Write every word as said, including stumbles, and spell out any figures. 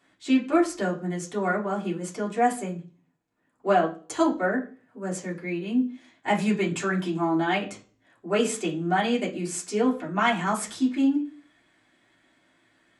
She burst open his door while he was still dressing. "Well, Toper," was her greeting, "have you been drinking all night? Wasting money that you steal from my housekeeping?"